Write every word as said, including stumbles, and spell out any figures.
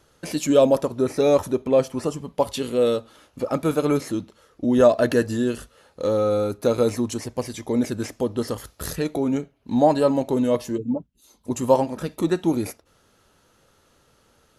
Si tu es amateur de surf, de plage, tout ça, tu peux partir euh, un peu vers le sud, où il y a Agadir, euh, Taghazout, je sais pas si tu connais, c'est des spots de surf très connus, mondialement connus actuellement, où tu vas rencontrer que des touristes.